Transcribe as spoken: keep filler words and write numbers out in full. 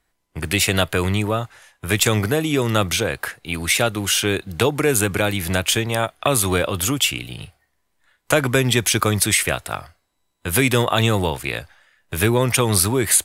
Gdy się napełniła, wyciągnęli ją na brzeg i usiadłszy, dobre zebrali w naczynia, a złe odrzucili. Tak będzie przy końcu świata. Wyjdą aniołowie, wyłączą złych z